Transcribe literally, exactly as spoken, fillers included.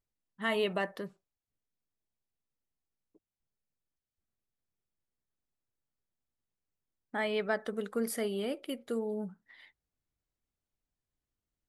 हाँ, ये बात तो। हाँ, ये बात तो बिल्कुल सही है कि तू।